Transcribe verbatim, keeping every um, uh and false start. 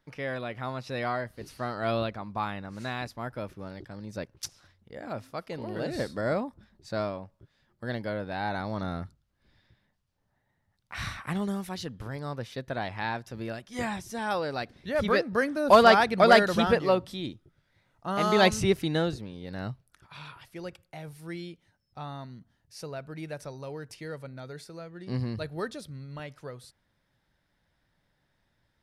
care like how much they are. If it's front row, like I'm buying them. And I asked Marco if he wanted to come, and he's like, "Yeah, fucking lit, bro." So we're gonna go to that. I wanna. I don't know if I should bring all the shit that I have to be like, yeah, Sal, or like, yeah, bring it, bring the or flag like, and or wear like it keep it you. low key, um, and be like, see if he knows me, you know. I feel like every um celebrity that's a lower tier of another celebrity, mm-hmm. like we're just micros.